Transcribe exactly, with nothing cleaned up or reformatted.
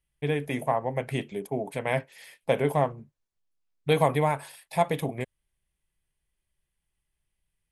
ไม่ได้ตีความว่ามันผิดหรือถูกใช่ไหมแต่ด้วยความด้วยความที่ว่าถ้าไปถูกเนื้อ